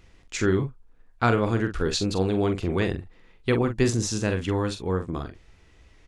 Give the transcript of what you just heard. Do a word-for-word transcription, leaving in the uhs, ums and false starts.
True, out of a hundred persons, only one can win. Yet what business is that of yours or of mine?